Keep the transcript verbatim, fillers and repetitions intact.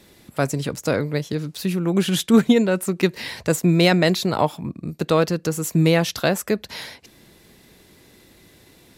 weiß ich nicht, ob es da irgendwelche psychologischen Studien dazu gibt, dass mehr Menschen auch bedeutet, dass es mehr Stress gibt.